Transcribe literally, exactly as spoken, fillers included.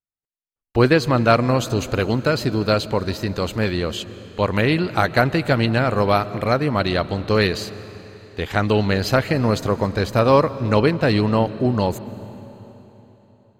Puedes mandarnos tus preguntas y dudas por distintos medios, por mail a cantaycamina arroba radiomaria punto es, dejando un mensaje en nuestro contestador noventa y uno uno.